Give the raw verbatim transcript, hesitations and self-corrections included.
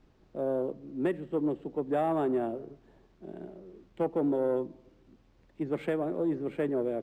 međusobnog sukobljavanja tokom izvršenja ove akcije.